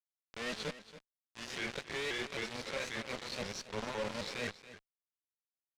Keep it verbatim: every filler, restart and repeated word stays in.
De hecho, siento que pues muchas situaciones como, no sé,